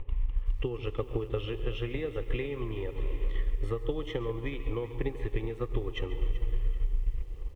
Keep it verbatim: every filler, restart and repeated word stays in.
тоже какое-то железо, клеем нет. Заточен он, видите, но в принципе не заточен.